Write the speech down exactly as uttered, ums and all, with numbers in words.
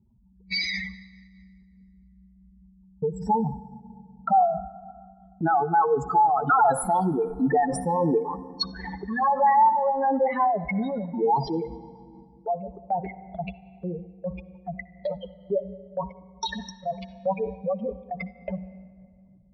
It's time. Call. No, no, it's called. You gotta sing it. You gotta sing it. All right, I don't remember how it goes. Walk it. Walk it, walk it, walk it, walk it, walk it, walk it, walk it, walk it, walk it, walk it, walk it, walk it.